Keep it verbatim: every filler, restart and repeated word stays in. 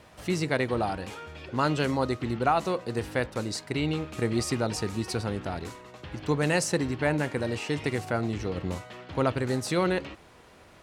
Fisica regolare, mangia in modo equilibrato ed effettua gli screening previsti dal servizio sanitario. Il tuo benessere dipende anche dalle scelte che fai ogni giorno. Con la prevenzione